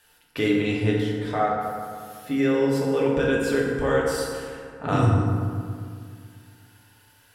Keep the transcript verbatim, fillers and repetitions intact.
Gamey Hitchcock feels a little bit at certain parts. Um,